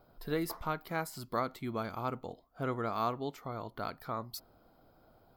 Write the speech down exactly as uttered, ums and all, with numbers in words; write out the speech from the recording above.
Today's podcast is brought to you by Audible. Head over to audible trial dot com.